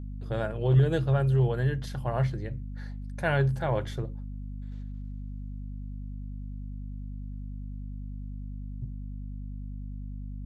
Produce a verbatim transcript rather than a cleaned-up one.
盒饭，我觉得那盒饭就是我能吃好长时间，看上去太好吃了。